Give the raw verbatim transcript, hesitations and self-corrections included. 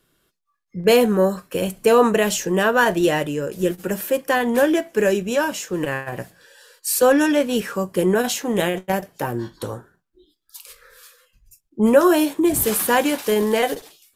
Vemos que este hombre ayunaba a diario y el profeta no le prohibió ayunar, solo le dijo que no ayunara tanto. No es necesario tener